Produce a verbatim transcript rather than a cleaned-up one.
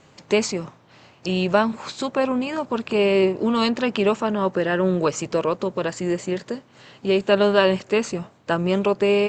Tesio. Y van súper unidos porque uno entra al quirófano a operar un huesito roto, por así decirte, y ahí están los de anestesio. También roté